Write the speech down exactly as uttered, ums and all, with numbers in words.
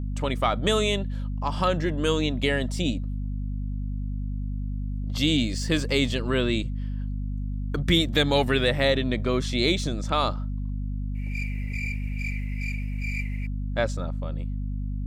twenty-five million, one hundred million guaranteed. Geez, his agent really beat them over the head in negotiations, huh? That's not funny.